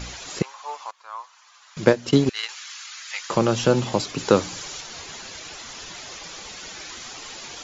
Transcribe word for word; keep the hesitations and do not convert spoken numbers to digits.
Sing Hoe Hotel, Beatty Lane, and Connexion Hospital.